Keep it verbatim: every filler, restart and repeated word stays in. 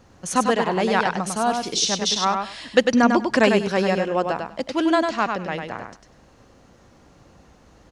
صبر عليها قد ما صار في اشياء بشعة، بدنا بكرة يتغير الوضع. It will not happen like that.